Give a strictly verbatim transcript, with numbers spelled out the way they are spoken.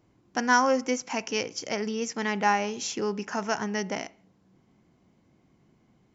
but now with this package at least when I die she will be covered under that